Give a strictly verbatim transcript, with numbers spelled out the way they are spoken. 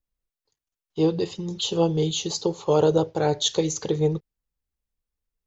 Eu definitivamente estou fora da prática escrevendo